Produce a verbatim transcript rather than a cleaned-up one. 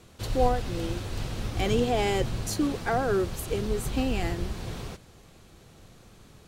toward me, and he had two herbs in his hand.